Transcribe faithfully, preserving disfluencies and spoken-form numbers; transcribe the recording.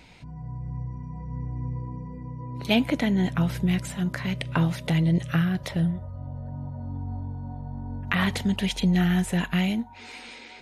Lenke deine Aufmerksamkeit auf deinen Atem. Atme durch die Nase ein